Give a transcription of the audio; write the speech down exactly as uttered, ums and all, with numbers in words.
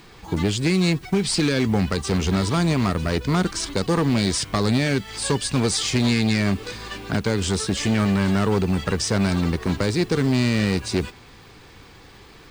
убеждений, выпустили альбом под тем же названием «Arbeit Marx», в котором исполняют собственного сочинения, а также сочиненные народом и профессиональными композиторами эти